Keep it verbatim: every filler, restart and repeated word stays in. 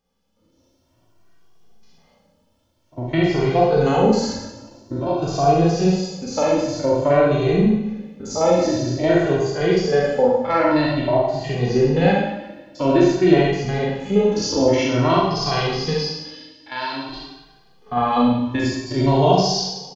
Okay, so we got the nose, we got the sinuses, the sinuses go firmly in. The sinuses is air-filled space, therefore permanently oxygen is in there. So this creates magnetic field distortion around the sinuses and um, this signal loss.